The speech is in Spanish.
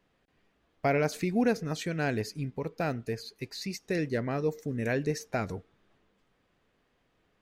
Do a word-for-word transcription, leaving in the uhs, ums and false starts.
Para las figuras nacionales importantes existe el llamado funeral de estado.